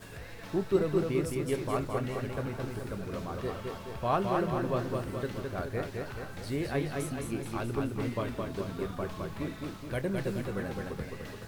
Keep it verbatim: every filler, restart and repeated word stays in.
கூட்டுறவு தேசிய பால் பண்ணை கட்டமைப்பு திட்டம் மூலமாக பால் வளம் உருவாக்கும் திட்டத்திற்காக ஜே ஐ ஐ ஏ அலுவல் மேம்பாட்டு ஏற்பாட்டிற்கு கடனிட வழங்கப்படும்.